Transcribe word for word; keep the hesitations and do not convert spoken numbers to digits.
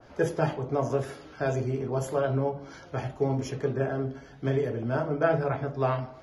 تفتح وتنظف هذه الوصلة لأنه راح تكون بشكل دائم مليئة بالماء. من بعدها راح نطلع